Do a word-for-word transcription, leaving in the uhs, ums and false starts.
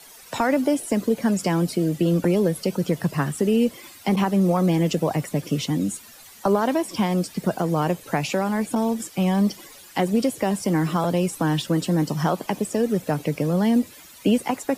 Part of this simply comes down to being realistic with your capacity and having more manageable expectations. A lot of us tend to put a lot of pressure on ourselves, and as we discussed in our holiday slash winter mental health episode with Doctor Gilliland, these expectations